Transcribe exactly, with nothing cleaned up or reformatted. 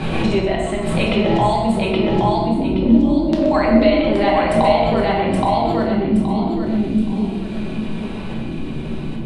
do this, since it can always, it can always, it can always. The important bit is that it's all for that, it's all for that, it's all for that.